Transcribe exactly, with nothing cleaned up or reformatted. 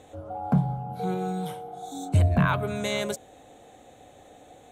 Hmm. And I remember